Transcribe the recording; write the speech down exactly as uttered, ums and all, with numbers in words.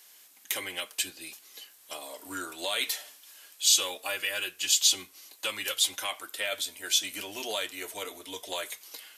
coming up to the uh, rear light. So I've added just some, dummied up some copper tabs in here so you get a little idea of what it would look like